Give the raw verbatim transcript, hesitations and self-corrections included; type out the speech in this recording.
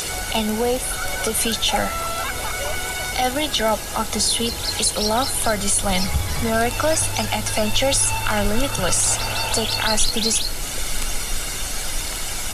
and waste the future. Every drop of the sweat is a love for this land. Miracles and adventures are limitless. Take us to this